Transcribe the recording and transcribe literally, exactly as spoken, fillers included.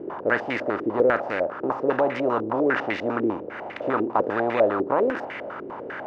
Российская Федерация освободила больше земли, чем отвоевали украинцы,